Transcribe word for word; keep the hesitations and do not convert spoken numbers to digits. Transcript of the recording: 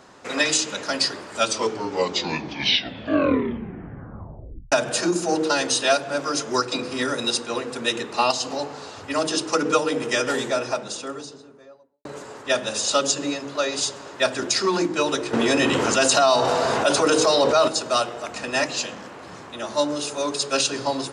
A nation, a country. That's what we're watching. We have two full-time staff members working here in this building to make it possible. You don't just put a building together, you got to have the services available. You have the subsidy in place. You have to truly build a community, because that's how, that's what it's all about. It's about a connection. You know, homeless folks, especially homeless